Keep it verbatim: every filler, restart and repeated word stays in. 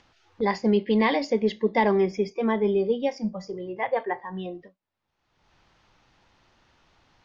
Las semifinales se disputaron en sistema de liguilla sin posibilidad de aplazamiento.